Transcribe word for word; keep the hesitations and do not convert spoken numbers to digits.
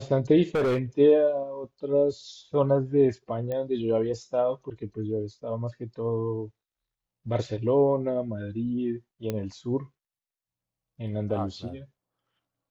bastante diferente a otras zonas de España donde yo había estado, porque pues yo había estado más que todo Barcelona, Madrid y en el sur, en Ah, claro. Andalucía.